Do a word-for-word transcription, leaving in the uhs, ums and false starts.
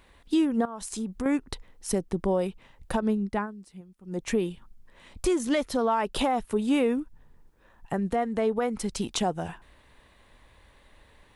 "You nasty brute," said the boy, coming down to him from the tree. "'Tis little I care for you." And then they went at each other.